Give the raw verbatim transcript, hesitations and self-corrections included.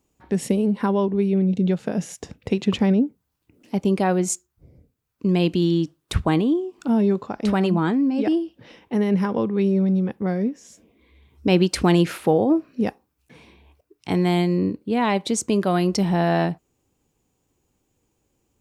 practicing. How old were you when you did your first teacher training? I think I was maybe twenty. Oh, you were quite young. twenty-one maybe. Yeah. And then how old were you when you met Rose? Maybe twenty-four. Yeah. And then, yeah, I've just been going to her